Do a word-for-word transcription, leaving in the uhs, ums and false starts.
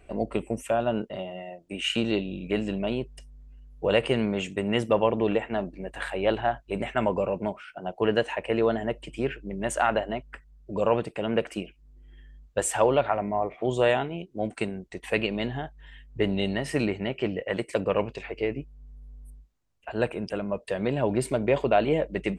ممكن يكون فعلا آه، بيشيل الجلد الميت، ولكن مش بالنسبه برضو اللي احنا بنتخيلها، لان احنا ما جربناش. انا كل ده اتحكى لي وانا هناك كتير من ناس قاعده هناك وجربت الكلام ده كتير. بس هقول لك على ملحوظه يعني ممكن تتفاجئ منها، بان الناس اللي هناك اللي قالت لك جربت الحكايه دي، قال لك انت لما بتعملها وجسمك بياخد عليها بتبقى